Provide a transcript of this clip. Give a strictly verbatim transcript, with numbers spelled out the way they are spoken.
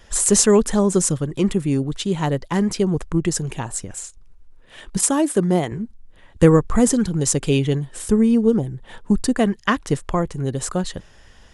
Cicero tells us of an interview which he had at Antium with Brutus and Cassius. Besides the men, there were present on this occasion three women who took an active part in the discussion.